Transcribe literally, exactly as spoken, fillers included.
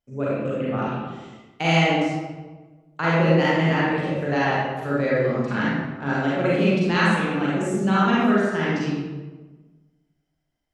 what you put in your body, and I've been a an advocate for that for a very long time. Um, like, when it came to masking, I'm like, "This is not my first time to"